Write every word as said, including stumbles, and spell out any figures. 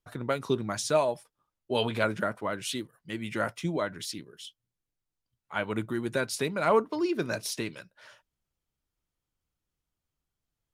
talking about, including myself, well, we got to draft a wide receiver. Maybe draft two wide receivers. I would agree with that statement. I would believe in that statement.